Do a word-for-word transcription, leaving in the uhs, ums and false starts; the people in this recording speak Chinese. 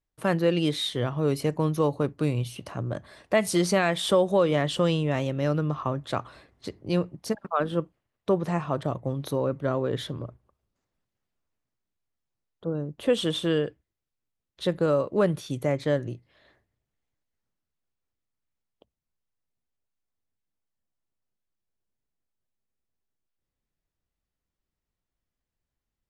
犯罪历史，然后有些工作会不允许他们。但其实现在收货员、收银员也没有那么好找，这因为现在好像是都不太好找工作，我也不知道为什么。对，确实是这个问题在这里。